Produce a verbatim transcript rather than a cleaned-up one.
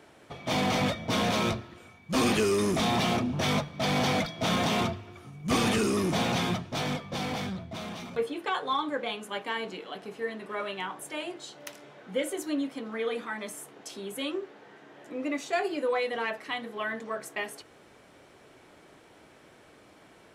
Voodoo. Voodoo. If you've got longer bangs like I do, like if you're in the growing out stage, this is when you can really harness teasing. So I'm going to show you the way that I've kind of learned works best.